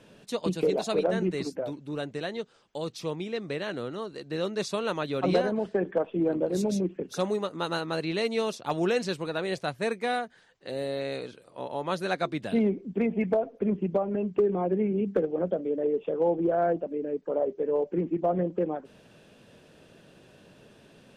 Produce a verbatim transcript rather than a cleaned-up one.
ochocientos habitantes du- durante el año, ocho mil en verano, ¿no? ¿De, de dónde son la mayoría? Andaremos cerca, sí, andaremos muy cerca. ¿Son muy ma- ma- madrileños, abulenses, porque también está cerca, eh, o, o más de la capital? Sí, principal, principalmente Madrid, pero bueno, también hay de Segovia y también hay por ahí, pero principalmente Madrid.